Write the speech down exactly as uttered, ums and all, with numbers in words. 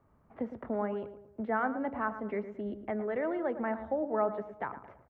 At this point, John's in the passenger seat, and literally, like, my whole world just stopped.